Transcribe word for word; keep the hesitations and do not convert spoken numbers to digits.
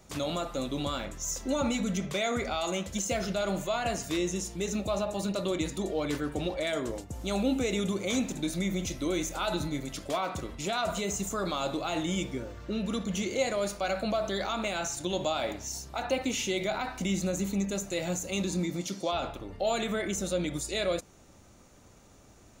não matando mais. Um amigo de Barry Allen que se ajudaram várias vezes, mesmo com as aposentadorias do Oliver como Arrow. Em algum período entre dois mil e vinte e dois a dois mil e vinte e quatro, já havia se formado a Liga, um grupo de heróis para combater ameaças globais. Até que chega a crise nas Infinitas Terras em dois mil e vinte e quatro. Oliver e seus amigos heróis